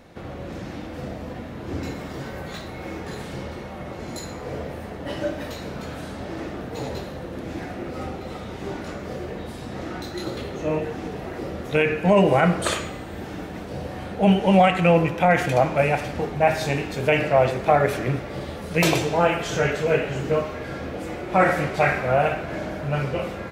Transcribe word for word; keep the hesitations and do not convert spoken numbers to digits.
So the glow lamps, un unlike an ordinary paraffin lamp where you have to put nets in it to vaporise the paraffin, these light straight away because we've got a paraffin tank there and then we've got